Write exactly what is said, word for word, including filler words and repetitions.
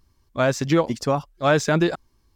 Ouais, c'est dur. Victoire. Ouais, c'est un des...